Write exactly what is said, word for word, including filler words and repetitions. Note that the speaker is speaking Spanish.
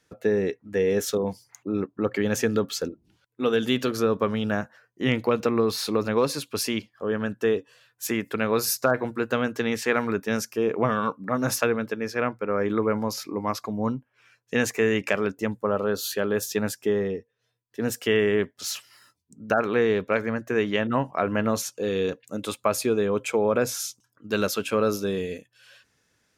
De, de eso, lo que viene siendo pues el, lo del detox de dopamina. Y en cuanto a los, los negocios, pues sí, obviamente si tu negocio está completamente en Instagram, le tienes que, bueno, no, no necesariamente en Instagram, pero ahí lo vemos lo más común, tienes que dedicarle tiempo a las redes sociales, tienes que tienes que pues, darle prácticamente de lleno, al menos eh, en tu espacio de ocho horas, de las ocho horas de